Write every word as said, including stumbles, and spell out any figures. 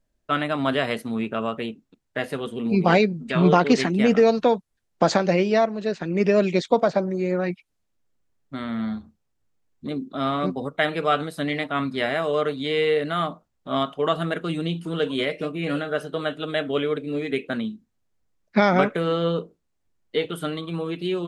कहने का मजा है इस मूवी का वाकई। पैसे वसूल मूवी है, भाई जाओ तो बाकी देख के सन्नी आना। देओल तो पसंद है ही यार मुझे। सन्नी देओल किसको पसंद नहीं है भाई। हम्म। नहीं, अ, बहुत टाइम के बाद में सनी ने काम किया है, और ये ना अ, थोड़ा सा मेरे को यूनिक क्यों लगी है, क्योंकि इन्होंने वैसे तो मतलब मैं बॉलीवुड की मूवी देखता नहीं, हाँ हाँ। बट एक तो सन्नी की मूवी थी,